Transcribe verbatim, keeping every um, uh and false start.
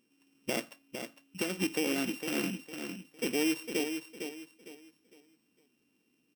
Just, just, just before lunchtime, a voice, voice, voice, voice.